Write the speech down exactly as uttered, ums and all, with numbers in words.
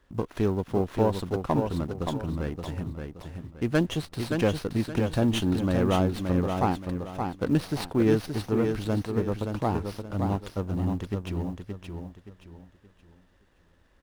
but feel the full force of the compliment thus conveyed to him. He ventures to suggest that these contentions may arise from the fact that Mister Squeers is the representative of a class and not of an individual.